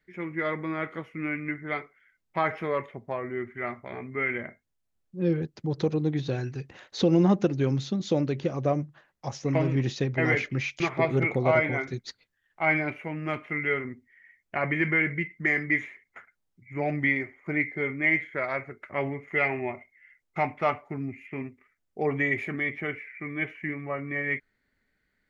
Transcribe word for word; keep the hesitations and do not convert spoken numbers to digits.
çalışıyor. Arabanın arkasının önünü falan parçalar toparlıyor falan falan böyle. Evet, motorunu güzeldi. Sonunu hatırlıyor musun? Sondaki adam aslında Son, virüse evet. bulaşmış, işte Hazır, ırk olarak aynen. ortaya çıkıyor. Aynen sonunu hatırlıyorum. Ya bir de böyle bitmeyen bir zombi, freaker neyse artık avlu falan var. Kamplar kurmuşsun. Orada yaşamaya çalışıyorsun. Ne suyun var, ne